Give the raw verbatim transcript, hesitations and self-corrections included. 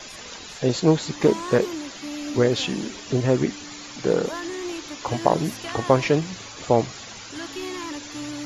There is no secret that where she inherits the compound, compunction from